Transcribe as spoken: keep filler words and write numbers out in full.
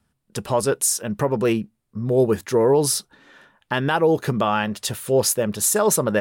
deposits and probably more withdrawals. And that all combined to force them to sell some of their